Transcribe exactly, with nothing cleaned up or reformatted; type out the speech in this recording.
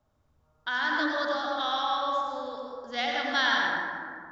And what of that man?